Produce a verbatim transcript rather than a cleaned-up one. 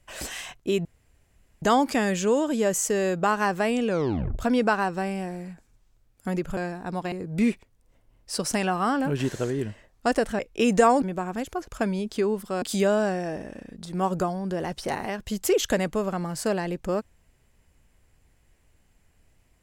Et donc, un jour, il y a ce bar à vin, le premier bar à vin, euh, un des premiers à Montréal, Bu, sur Saint-Laurent. Là. Moi, j'y ai travaillé, là. Ah, t'as travaillé. Et donc, mes bar à vin, je pense que c'est le premier qui ouvre, euh, qui a euh, du Morgon, de la Pierre. Puis, tu sais, je connais pas vraiment ça, là, à l'époque.